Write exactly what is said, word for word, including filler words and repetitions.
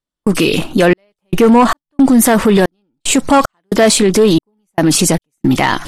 국이 연례 대규모 합동군사훈련인 슈퍼 가루다 쉴드 이천이십삼을 시작했습니다.